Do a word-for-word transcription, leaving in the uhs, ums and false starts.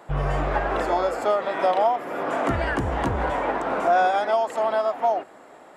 So let's turn them off. Uh, and also another fault.